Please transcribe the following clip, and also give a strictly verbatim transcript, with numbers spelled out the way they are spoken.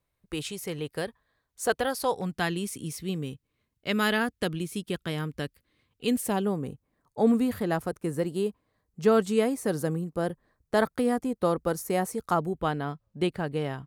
پیشی سے لے کر سترہ سو انتالیس عیسوی میں امارات تبلیسی کے قیام تک ان سالوں میں اموی خلافت کے ذریعے جارجیائی سرزمین پر ترقیاتی طور پر سیاسی قابو پانا دیکھا گیا ۔